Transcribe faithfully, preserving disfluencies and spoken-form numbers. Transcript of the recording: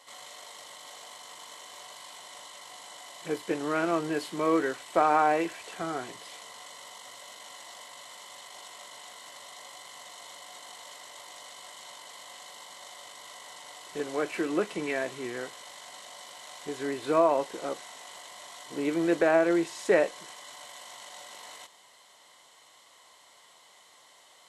has been run on this motor five times. And what you're looking at here is a result of leaving the battery set